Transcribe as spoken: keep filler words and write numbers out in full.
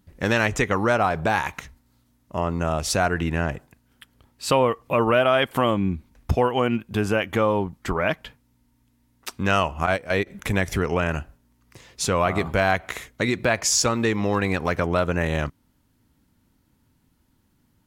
And then I take a red eye back on uh, Saturday night. So a, a red eye from Portland, does that go direct? No, I, I connect through Atlanta. So wow. I get back I get back Sunday morning at like eleven a.m.